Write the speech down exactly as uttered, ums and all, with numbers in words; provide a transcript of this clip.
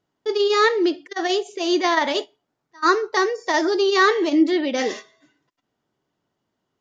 தகுதியான் மிக்கவை செய்தாரைத் தாம் தம் தகுதியான் வென்றுவிடல்.